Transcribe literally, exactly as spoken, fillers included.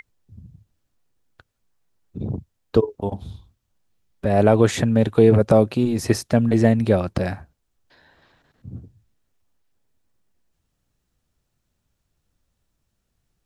तो पहला क्वेश्चन मेरे को ये बताओ कि सिस्टम डिज़ाइन क्या होता है।